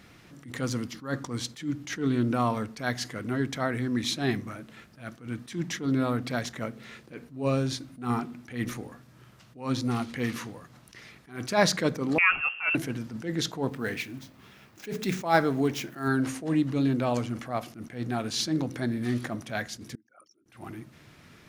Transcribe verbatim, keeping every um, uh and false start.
because of its reckless two trillion dollar tax cut. Now, you're tired of hearing me saying but that, but a two trillion dollar tax cut that was not paid for, was not paid for. And a tax cut that benefited the biggest corporations, fifty-five of which earned forty billion dollars in profits and paid not a single penny in income tax in two thousand twenty.